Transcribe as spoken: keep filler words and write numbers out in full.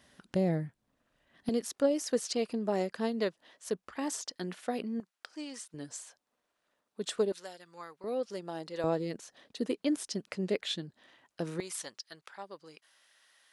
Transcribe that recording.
bear, and its place was taken by a kind of suppressed and frightened pleasedness, which would have led a more worldly-minded audience to the instant conviction of recent and probably